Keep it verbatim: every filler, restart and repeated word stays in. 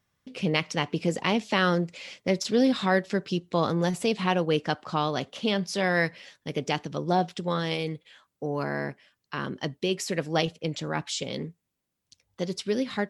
connect to that, because I've found that it's really hard for people, unless they've had a wake up call like cancer, like a death of a loved one, or um, a big sort of life interruption, that it's really hard